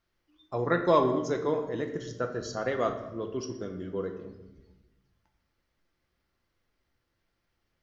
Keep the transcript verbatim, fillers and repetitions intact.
Aurrekoa burutzeko elektrizitate sare bat lotu zuten Bilborekin.